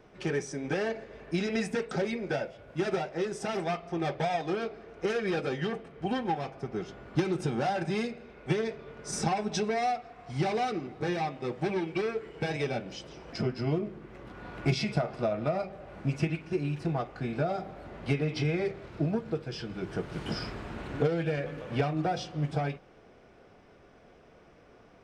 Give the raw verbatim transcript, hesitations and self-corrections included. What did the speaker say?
keresinde ilimizde kayımder ya da Ensar Vakfı'na bağlı ev ya da yurt bulunmamaktadır yanıtı verdiği ve savcılığa yalan beyanda bulunduğu belgelenmiştir. Çocuğun eşit haklarla, nitelikli eğitim hakkıyla geleceğe umutla taşındığı köprüdür. Öyle yandaş müteahhit